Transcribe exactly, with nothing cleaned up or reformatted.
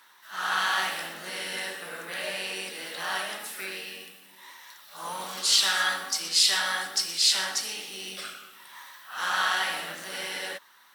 I am liberated, I am free. Om Shanti, Shanti, Shanti. I am liberated.